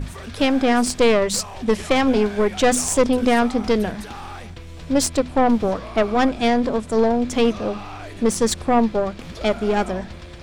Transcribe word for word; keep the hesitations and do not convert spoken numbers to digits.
He came downstairs. The family were just sitting down to dinner. Mister Kronborg at one end of the long table, Missus Kronborg at the other.